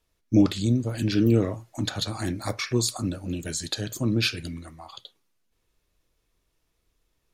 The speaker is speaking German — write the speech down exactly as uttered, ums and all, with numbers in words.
Modin war Ingenieur und hatte einen Abschluss an der Universität von Michigan gemacht.